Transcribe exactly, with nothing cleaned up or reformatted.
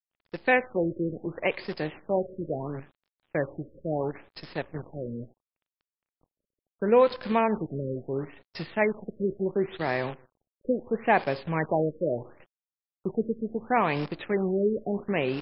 The first reading is Exodus thirty-one, verses twelve to seventeen. The Lord commanded Moses to say to the people of Israel, "Keep the Sabbath, my day of rest, because it is a sign between you and me